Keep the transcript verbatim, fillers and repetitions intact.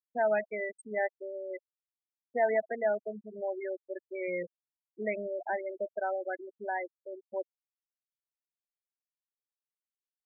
chava que decía que se había peleado con su novio porque le había encontrado varios likes en fotos.